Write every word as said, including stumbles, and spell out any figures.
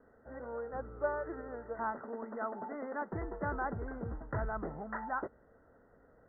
اخويا وغيرك انت ماليش كلامهم لا